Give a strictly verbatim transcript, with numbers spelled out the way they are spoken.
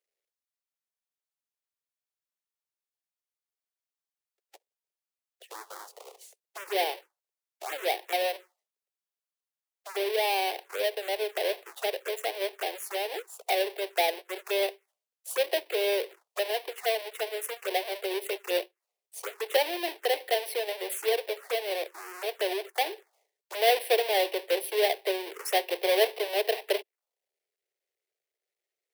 Muy bien, muy bien. A ver, voy a, voy a tenerme para escuchar esas dos canciones, a ver qué tal, porque siento que también he escuchado muchas veces que la gente dice que si escuchas unas tres canciones de cierto género y no te gustan, no hay forma de que te siga, te, o sea, que te gusten otras tres.